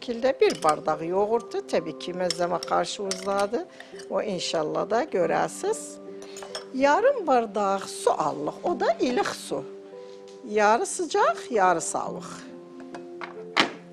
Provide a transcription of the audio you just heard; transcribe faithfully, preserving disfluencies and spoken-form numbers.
Bir bardak yoğurtu tabii ki mezeme karşı uzadı. O inşallah da görəsiz. Yarım bardak su alıq. O da ilik su. Yarı sıcak, yarı soğuk.